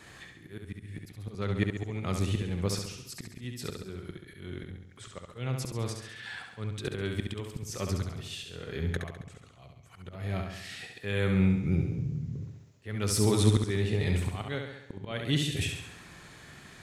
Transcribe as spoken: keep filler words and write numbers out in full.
jetzt muss man sagen, wir wohnen also hier in einem Wasserschutzgebiet, also, äh, sogar Köln hat sowas, und äh, wir dürfen es also gar nicht äh, im Garten vergraben. Von daher, ähm, wir haben das so, so gesehen nicht in Frage, wobei ich, ich